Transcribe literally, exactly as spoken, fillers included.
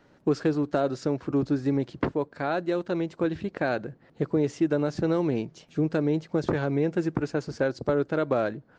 Os resultados são frutos de uma equipe focada e altamente qualificada, reconhecida nacionalmente, juntamente com as ferramentas e processos certos para o trabalho,